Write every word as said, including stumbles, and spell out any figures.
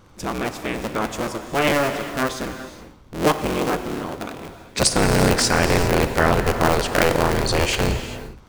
Tell Mets fans about you as a player, as a person. What can you let them know about you? Just that I'm really excited, really proud to be part of this great organization.